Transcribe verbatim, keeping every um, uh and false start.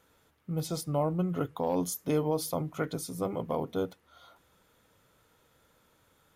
Missus Norman recalls there was some criticism about it.